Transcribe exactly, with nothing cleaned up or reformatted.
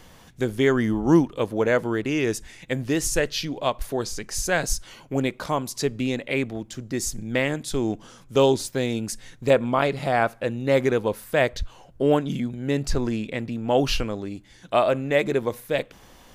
the very root of whatever it is. And this sets you up for success when it comes to being able to dismantle those things that might have a negative effect on you mentally and emotionally, uh, a negative effect